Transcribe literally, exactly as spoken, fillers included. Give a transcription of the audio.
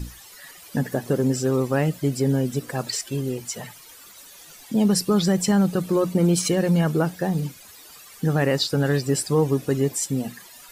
над которыми завывает ледяной декабрьский ветер. Небо сплошь затянуто плотными серыми облаками. Говорят, что на Рождество выпадет снег.